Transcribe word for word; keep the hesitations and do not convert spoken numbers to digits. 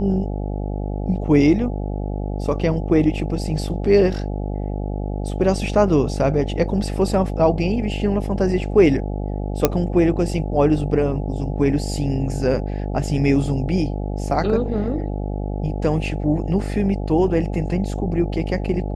um, um coelho, só que é um coelho, tipo assim, super, super assustador, sabe? É, é como se fosse uma, alguém vestindo uma fantasia de coelho. Só que é um coelho com, assim, com olhos brancos, um coelho cinza, assim, meio zumbi, saca? Uhum. Então, tipo, no filme todo, ele tentando descobrir o que é que é aquele